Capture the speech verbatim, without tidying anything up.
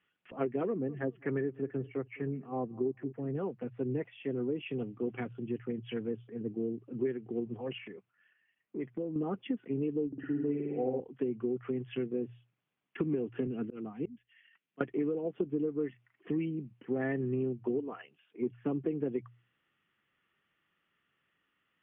Our government has committed to the construction of Go two point oh. That's the next generation of Go passenger train service in the Gold, Greater Golden Horseshoe. It will not just enable two-way all-day Go train service to Milton and other lines, but it will also deliver three brand new Go lines. It's something that